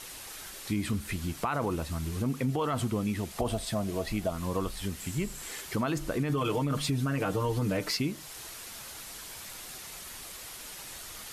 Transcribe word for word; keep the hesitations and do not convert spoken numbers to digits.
Στη Σουνφική, πάρα πολλά σημαντικός. Δεν μπορώ να σου τονίσω πόσο σημαντικός ήταν ο ρόλος της Σουνφικής. Και μάλιστα είναι το λεγόμενο ψήφισμα εκατόν ογδόντα έξι